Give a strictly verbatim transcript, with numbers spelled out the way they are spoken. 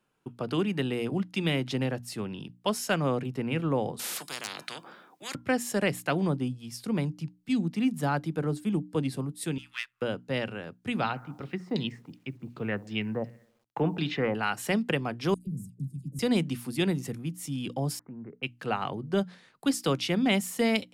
sviluppatori delle ultime generazioni possano ritenerlo superato, WordPress resta uno degli strumenti più utilizzati per lo sviluppo di soluzioni web per privati, professionisti e piccole aziende. Complice la sempre maggiore semplificazione e diffusione di servizi hosting e cloud, questo C M S